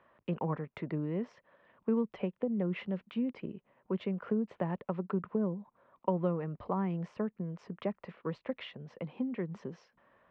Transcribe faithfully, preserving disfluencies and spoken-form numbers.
In order to do this, we will take the notion of duty, which includes that of a goodwill, although implying certain subjective restrictions and hindrances.